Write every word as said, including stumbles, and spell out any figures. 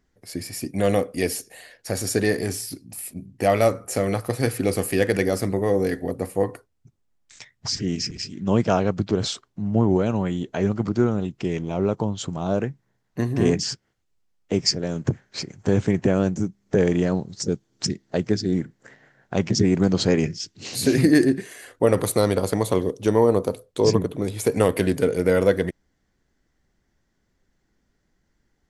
Sí, sí, sí. No, no, y es, o sea, esa serie es, te habla, o sea, unas cosas de filosofía que te quedas un poco de what the fuck. Sí, sí, sí. No, y cada capítulo es muy bueno. Y hay un capítulo en el que él habla con su madre que Ujú. es excelente. Sí, entonces definitivamente deberíamos, o sea, sí, hay que seguir, hay que seguir viendo series. Sí. Bueno, pues nada, mira, hacemos algo. Yo me voy a anotar todo lo que Sí. tú me dijiste. No, que literal, de verdad que